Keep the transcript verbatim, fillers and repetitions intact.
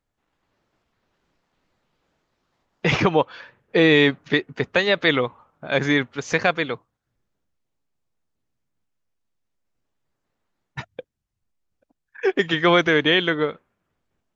Es como eh, pe- pestaña pelo, es decir, ceja pelo. Es que como te verías, loco.